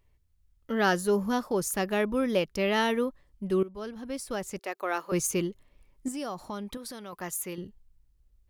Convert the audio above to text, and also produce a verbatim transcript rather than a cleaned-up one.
ৰাজহুৱা শৌচাগাৰবোৰ লেতেৰা আৰু দুৰ্বলভাৱে চোৱাচিতা কৰা হৈছিল যি অসন্তোষজনক আছিল।